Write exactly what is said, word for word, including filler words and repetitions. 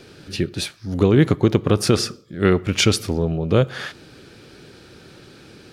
То есть в голове какой-то процесс предшествовал ему, да.